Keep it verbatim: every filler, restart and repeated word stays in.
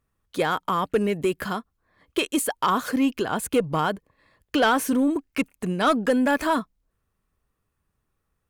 کیا آپ نے دیکھا کہ اس آخری کلاس کے بعد کلاس روم کتنا گندا تھا؟